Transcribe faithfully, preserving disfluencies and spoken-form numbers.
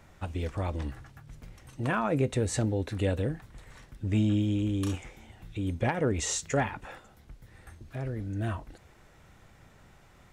not be a problem. Now I get to assemble together the, the battery strap, battery mount.